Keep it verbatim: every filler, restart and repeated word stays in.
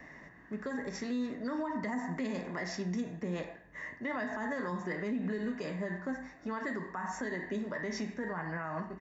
because actually no one does that, but she did that. Then my father was like very blur look at her because he wanted to pass her the thing, but then she turned one round.